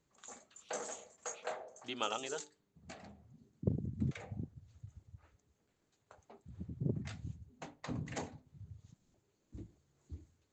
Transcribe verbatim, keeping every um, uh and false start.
Di Malang itu?